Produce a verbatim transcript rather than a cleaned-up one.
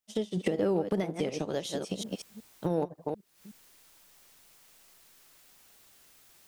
是是绝对我不能接受的事情。嗯，